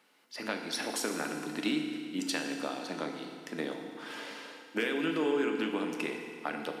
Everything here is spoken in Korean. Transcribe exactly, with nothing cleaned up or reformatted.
생각이 새록새록 나는 분들이 있지 않을까 생각이 드네요. 네, 오늘도 여러분들과 함께 아름답고